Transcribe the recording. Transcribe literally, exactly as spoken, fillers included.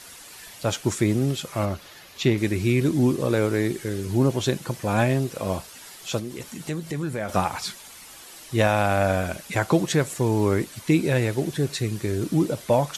der skulle findes, og tjekke det hele ud og lave det hundrede procent compliant, og sådan, ja, det, det, vil, det vil være rart. Jeg, jeg er god til at få idéer, jeg er god til at tænke ud af boksen,